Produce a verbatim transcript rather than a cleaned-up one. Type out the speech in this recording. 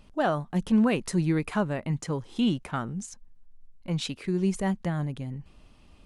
Well, I can wait till you recover until he comes. And she coolly sat down again.